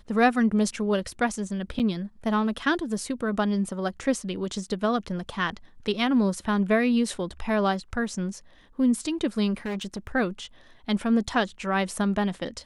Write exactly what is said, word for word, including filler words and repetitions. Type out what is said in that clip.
The Reverend Mister Wood expresses an opinion that on account of the superabundance of electricity which is developed in the cat, the animal is found very useful to paralyzed persons who instinctively encourage its approach and from the touch derive some benefit.